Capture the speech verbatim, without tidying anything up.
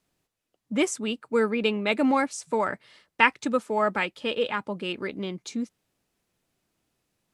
This week, we're reading Megamorphs four, Back to Before by K A Applegate, written in two